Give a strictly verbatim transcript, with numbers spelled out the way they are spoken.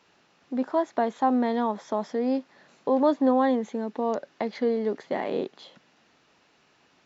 because by some manner of sorcery almost no one in Singapore actually looks their age